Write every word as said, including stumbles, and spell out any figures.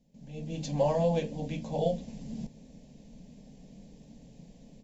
Maybe tomorrow it will be cold.